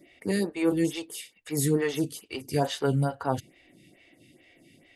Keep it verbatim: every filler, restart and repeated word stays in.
Biyolojik, fizyolojik ihtiyaçlarına karşı